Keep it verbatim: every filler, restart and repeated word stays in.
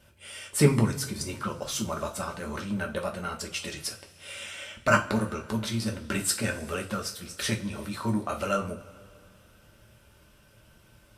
Symbolicky vznikl dvacátého osmého října devatenáct set čtyřicet. Prapor byl podřízen britskému velitelství Středního východu a velel mu